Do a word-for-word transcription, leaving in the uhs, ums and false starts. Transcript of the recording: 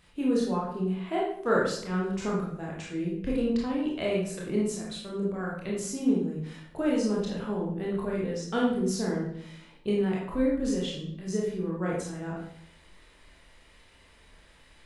He was walking head first down the trunk of that tree, picking tiny eggs of insects from the bark, and seemingly quite as much at home and quite as unconcerned in that queer position as if he were right side up.